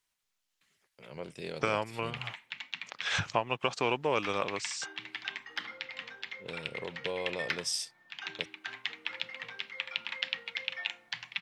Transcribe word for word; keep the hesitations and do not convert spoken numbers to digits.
عملت ايه انت ولا رحت عمرك فين؟ عمرك رحت اوروبا ولا لا بس؟ آه، اوروبا لا لسه.